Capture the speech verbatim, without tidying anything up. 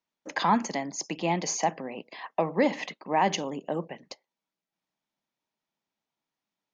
The continents began to separate, a rift gradually opened.